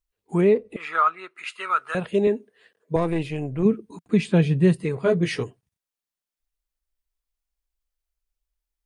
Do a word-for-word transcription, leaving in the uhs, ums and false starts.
Wê ji aliyê piştêva derxînin, bavê jin dûr û pişta ji destên xwe bişon.